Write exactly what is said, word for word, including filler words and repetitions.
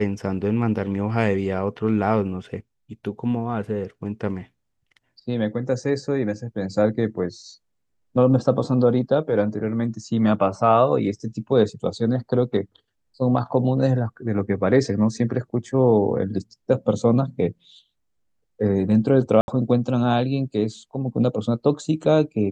pensando en mandar mi hoja de vida a otros lados, no sé. ¿Y tú cómo vas a hacer? Cuéntame. Sí, me cuentas eso y me haces pensar que pues no me está pasando ahorita, pero anteriormente sí me ha pasado y este tipo de situaciones creo que son más comunes de, las- de lo que parece, ¿no? Siempre escucho en distintas personas que eh, dentro del trabajo encuentran a alguien que es como que una persona tóxica, que